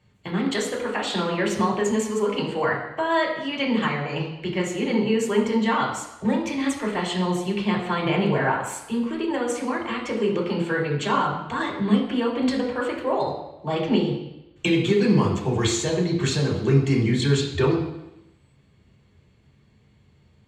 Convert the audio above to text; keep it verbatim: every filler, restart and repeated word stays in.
And I'm just the professional your small business was looking for. But you didn't hire me because you didn't use LinkedIn Jobs. LinkedIn has professionals you can't find anywhere else, including those who aren't actively looking for a new job, but might be open to the perfect role, like me. In a given month, over seventy percent of LinkedIn users don't